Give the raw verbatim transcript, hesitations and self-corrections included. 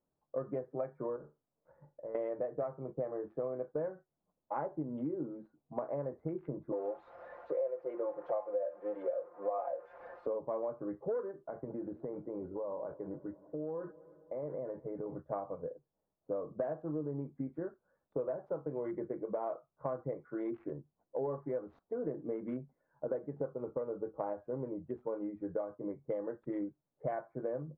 or guest lecturer, and that document camera is showing up there, I can use my annotation tools to annotate over top of that video live. So if I want to record it, I can do the same thing as well. I can record and annotate over top of it. So that's a really neat feature. So that's something where you can think about content creation. Or if you have a student maybe uh, that gets up in the front of the classroom and you just want to use your document camera to capture them